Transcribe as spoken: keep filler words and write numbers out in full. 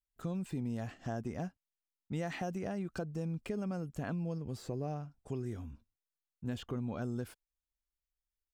كن في مياه هادئة. مياه هادئة يقدم كلمة للتأمل والصلاة كل يوم. نشكر المؤلف